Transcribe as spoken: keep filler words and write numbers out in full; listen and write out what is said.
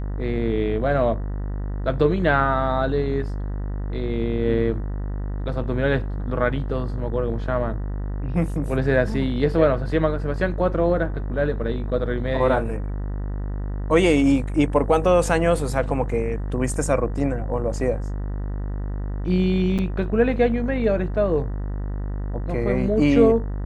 Eh, bueno, abdominales, eh, los abdominales raritos, no me acuerdo cómo se llaman. Puede ser así. Y eso, bueno, se hacían, se hacían cuatro horas, calcularle por ahí, cuatro y media. Órale. Oye, ¿y, y por cuántos años, o sea, como que tuviste esa rutina o lo hacías? Y calcularle que año y medio habré estado. Ok, No fue y mucho,